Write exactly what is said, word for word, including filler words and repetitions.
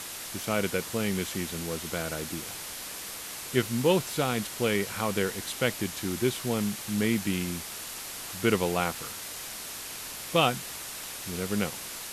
decided that playing this season was a bad idea. If both sides play how they're expected to, this one may be a bit of a laugher. But you never know.